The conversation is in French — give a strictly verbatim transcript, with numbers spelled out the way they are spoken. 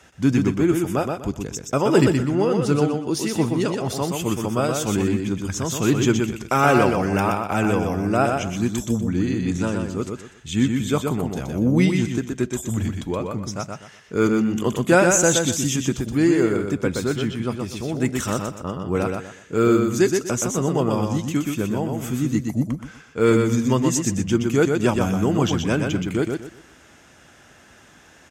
de développer le format podcast. Avant d'aller plus loin, nous allons aussi revenir ensemble sur le format, sur les épisodes précédents, sur les jump cuts. Alors là, alors là, je vous ai troublé les uns et les autres. J'ai eu plusieurs commentaires. Oui, je t'ai peut-être troublé toi, comme ça. Euh, en tout cas, sache que si je t'ai troublé, euh, t'es pas le seul. J'ai eu plusieurs questions, des craintes, hein, voilà. Euh, vous êtes un certain nombre à m'avoir dit que finalement vous faisiez des coupes. Euh, vous vous demandez si c'était des jump cuts, dire bah non, moi j'aime bien les jump cuts.